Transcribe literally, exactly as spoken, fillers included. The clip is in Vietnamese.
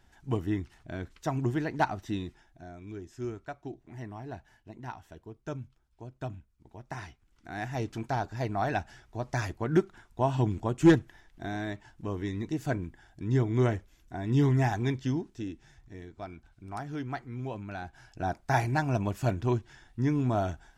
Bởi vì uh, trong đối với lãnh đạo thì uh, người xưa các cụ cũng hay nói là lãnh đạo phải có tâm, có tầm, có tài. Đấy, hay chúng ta hay nói là có tài, có đức, có hồng, có chuyên. Đấy, bởi vì những cái phần nhiều người, à, nhiều nhà nghiên cứu thì còn nói hơi mạnh mồm là là tài năng là một phần thôi, nhưng mà